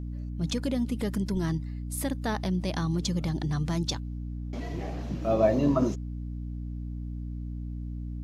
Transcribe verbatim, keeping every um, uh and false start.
Mojogedang tiga Gentungan, serta M T A Mojogedang enam Bancak. Bahwa ini